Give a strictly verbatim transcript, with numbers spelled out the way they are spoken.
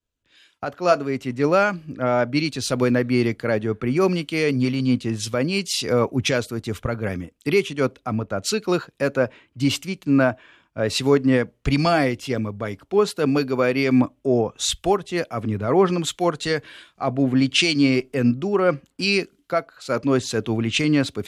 Откладывайте дела, берите с собой на берег радиоприемники, не ленитесь звонить, участвуйте в программе. Речь идет о мотоциклах. Это действительно сегодня прямая тема байкпоста. Мы говорим о спорте, о внедорожном спорте, об увлечении эндуро и как соотносится это увлечение с